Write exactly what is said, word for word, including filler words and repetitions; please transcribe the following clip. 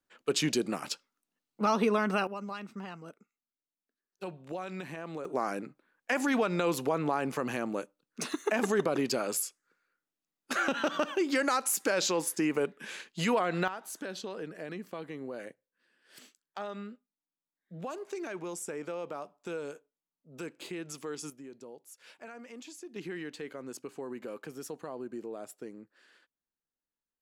but you did not. Well, he learned that one line from Hamlet. The one Hamlet line. Everyone knows one line from Hamlet. Everybody does. You're not special, Steven. You are not special in any fucking way. Um, one thing I will say, though, about the the kids versus the adults, and I'm interested to hear your take on this before we go, because this will probably be the last thing